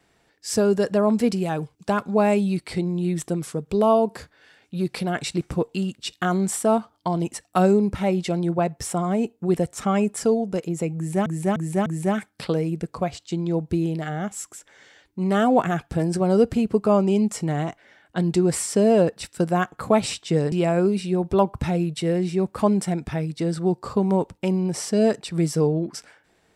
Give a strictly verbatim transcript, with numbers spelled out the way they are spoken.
so that they're on video. That way you can use them for a blog. You can actually put each answer on its own page on your website with a title that is exa- exa- exactly the question you're being asked. Now what happens when other people go on the internet and do a search for that question, videos, your blog pages, your content pages will come up in the search results